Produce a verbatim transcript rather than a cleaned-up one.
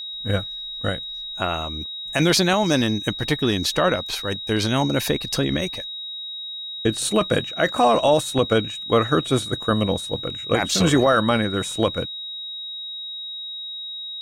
Yeah, right. Um, and there's an element, in particularly in startups, right? There's an element of fake it till you make it. It's slippage. I call it all slippage. What hurts is the criminal slippage. Like, as soon as you wire money, there's slippage.